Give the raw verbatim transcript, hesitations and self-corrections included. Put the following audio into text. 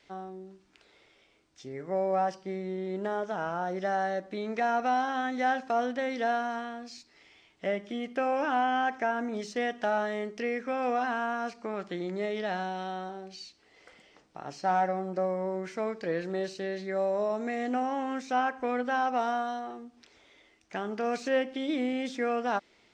Txigo askina daira epingaban jasfaldeiras, ekitoa camiseta entrijoas cocineiras. Pasaron dos ou tres meses e o home non se acordaba cando se quixo dar.